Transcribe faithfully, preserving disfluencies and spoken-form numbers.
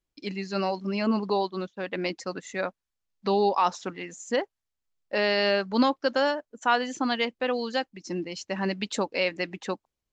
illüzyon olduğunu, yanılgı olduğunu söylemeye çalışıyor Doğu astrolojisi. Ee, bu noktada sadece sana rehber olacak biçimde işte hani birçok evde, birçok